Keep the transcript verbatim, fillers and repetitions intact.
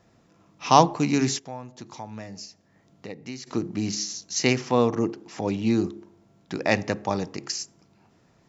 how could you respond to comments that this could be safer route for you to enter politics